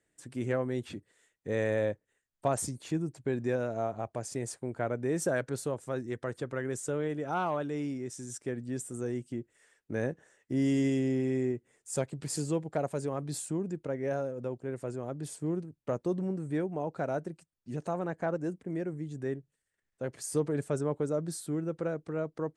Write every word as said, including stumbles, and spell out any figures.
que realmente é, faz sentido tu perder a, a paciência com um cara desse, aí a pessoa faz, ia partir pra agressão e ele, ah, olha aí, esses esquerdistas aí que, né? E só que precisou pro cara fazer um absurdo e pra guerra da Ucrânia fazer um absurdo, pra todo mundo ver o mau caráter que já tava na cara desde o primeiro vídeo dele. Só que precisou pra ele fazer uma coisa absurda pra, pra, pra